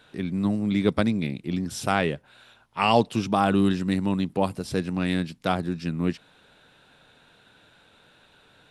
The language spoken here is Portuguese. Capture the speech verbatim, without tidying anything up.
Ele não liga pra ninguém. Ele ensaia altos barulhos, meu irmão, não importa se é de manhã, de tarde ou de noite.